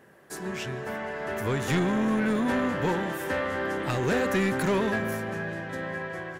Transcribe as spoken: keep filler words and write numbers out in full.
Служив твою любов, але ти кров